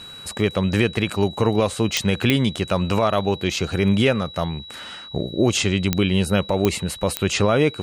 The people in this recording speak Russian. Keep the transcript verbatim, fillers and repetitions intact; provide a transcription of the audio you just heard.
В Москве там две-три круглосуточные клиники, там два работающих рентгена, там очереди были, не знаю, по восемьдесят, по сто человек.